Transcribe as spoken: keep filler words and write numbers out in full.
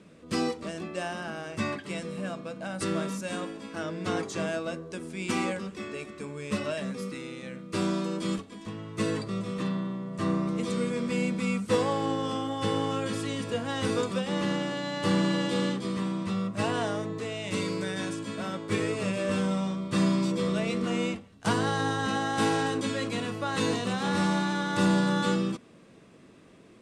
And I can't help but ask myself how much I let the fear take the wheel and steer. It drew me before, seized the hand of it. How they messed up it. Lately I'm beginning to find that I